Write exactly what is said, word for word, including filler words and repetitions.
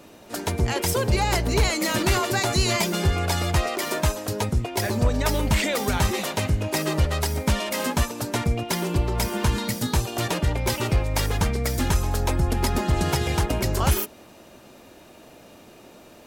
Etu die die nyame obedi en. Enu onyam nke urade.